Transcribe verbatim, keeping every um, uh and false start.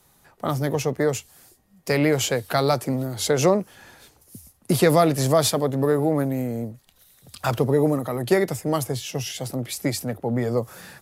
Παναθηναϊκός ο οποίος τελείωσε καλά την σεζόν. Είχε βάλει τις βάσεις από, την προηγούμενη, από το προηγούμενο καλοκαίρι. Τα θυμάστε εσείς όσοι ήσασταν πιστοί στην εκπομπή εδώ